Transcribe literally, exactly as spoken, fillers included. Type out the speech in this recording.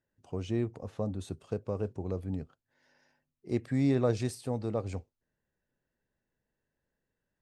projets afin de se préparer pour l'avenir. Et puis la gestion de l'argent.